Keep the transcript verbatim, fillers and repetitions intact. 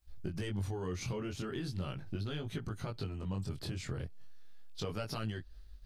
the day before Rosh Chodesh, there is none. There's no Yom Kippur Katan in the month of Tishrei. So if that's on your